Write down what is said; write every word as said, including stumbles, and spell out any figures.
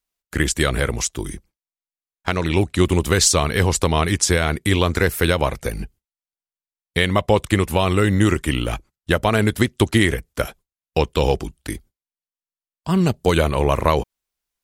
Christian hermostui. Hän oli lukkiutunut vessaan ehostamaan itseään illan treffejä varten. En mä potkinut, vaan löin nyrkillä, ja pane nyt vittu kiirettä, Otto hoputti. Anna pojan olla rauha.